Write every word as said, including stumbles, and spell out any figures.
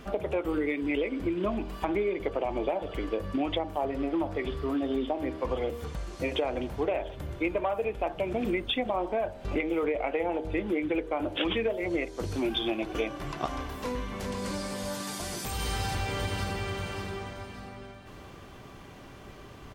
சம்பந்தப்பட்டவர்களுடைய நிலை இன்னும் அங்கீகரிக்கப்படாமல் தான் இருக்கிறது. மூன்றாம் பாலினரும் அத்தகைய சூழ்நிலையில் தான் இருப்பவர்கள் என்றாலும் கூட இந்த மாதிரி சட்டங்கள் நிச்சயமாக எங்களுடைய அடையாளத்தையும் எங்களுக்கான உந்துதலையும் ஏற்படுத்தும் என்று நினைக்கிறேன்.